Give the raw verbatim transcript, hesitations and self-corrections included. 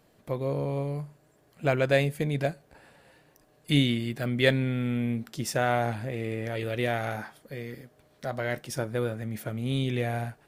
un poco la plata es infinita. Y también quizás eh, ayudaría eh, a pagar quizás deudas de mi familia,